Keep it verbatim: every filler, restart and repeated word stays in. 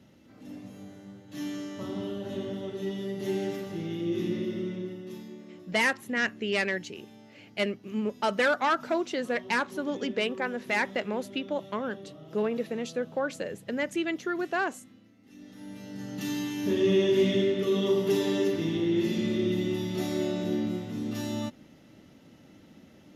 That's not the energy. And uh, there are coaches that absolutely bank on the fact that most people aren't going to finish their courses. And that's even true with us.